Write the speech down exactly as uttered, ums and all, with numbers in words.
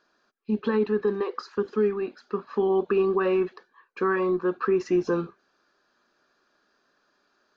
He played with the Knicks for three weeks before being waived during the preseason.